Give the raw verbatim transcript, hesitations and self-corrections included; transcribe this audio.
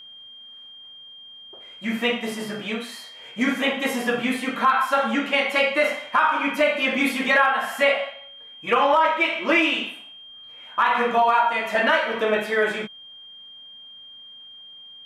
You think this is abuse? You think this is abuse, you cocksucker? You can't take this? How can you take the abuse you get on a sit? You don't like it? Leave! I could go out there tonight with the materials you